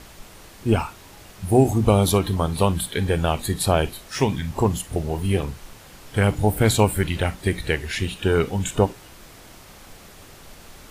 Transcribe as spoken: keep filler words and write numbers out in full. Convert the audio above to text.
Ja, worüber sollte man sonst in der Nazizeit schon in Kunst promovieren? Der Professor für Didaktik der Geschichte und Dok